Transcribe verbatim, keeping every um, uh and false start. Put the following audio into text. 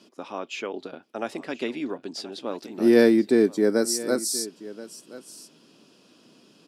the hard shoulder. And I think I gave you Robinson as well, didn't I? Yeah, you did. Yeah, that's... that's... Yeah, that's... that's...